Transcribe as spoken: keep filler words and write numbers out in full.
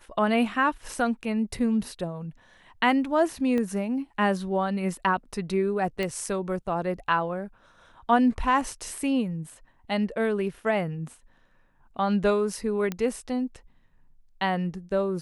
on a half-sunken tombstone, and was musing, as one is apt to do at this sober-thoughted hour, on past scenes and early friends, on those who were distant and those